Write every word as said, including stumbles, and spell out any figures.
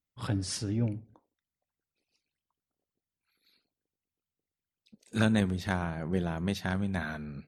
很实用 แล้วในวิชาเวลาไม่ช้าไม่นาน